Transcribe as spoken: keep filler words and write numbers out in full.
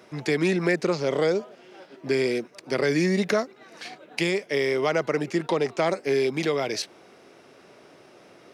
veinte mil metros de red, de, de red hídrica que eh, van a permitir conectar eh, mil hogares.